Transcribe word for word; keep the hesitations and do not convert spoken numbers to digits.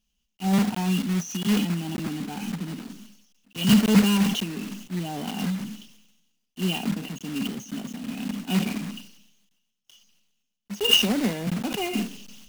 L I E C, and then I'm going to going to go back to yellow. Yeah, because I need to listen to something. Okay. This is shorter. Okay.